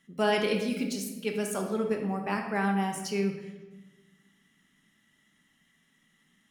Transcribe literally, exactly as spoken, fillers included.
But if you could just give us a little bit more background as to